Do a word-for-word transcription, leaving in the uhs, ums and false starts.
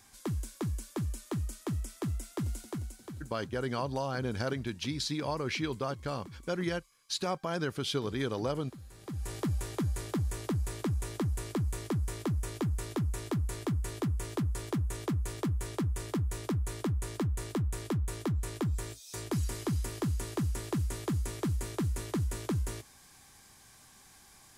By getting online and heading to G C Auto Shield dot com. Better yet, stop by their facility at eleven